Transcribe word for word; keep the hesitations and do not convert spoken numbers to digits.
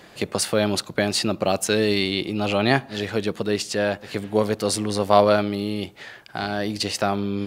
Takie po swojemu, skupiając się na pracy i, i na żonie. Jeżeli chodzi o podejście takie w głowie, to zluzowałem i, i gdzieś tam